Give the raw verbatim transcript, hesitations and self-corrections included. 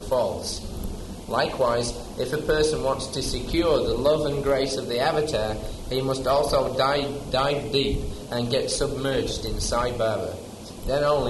false. Likewise, if a person wants to secure the love and grace of the avatar, he must also dive, dive deep and get submerged in Sai Baba. Then only